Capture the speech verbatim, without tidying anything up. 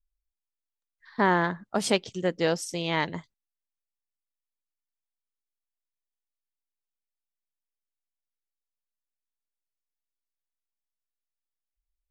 Ha, o şekilde diyorsun yani.